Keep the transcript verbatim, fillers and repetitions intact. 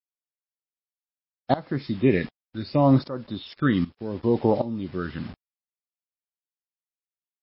After she did it, the song started to scream for a vocal-only version.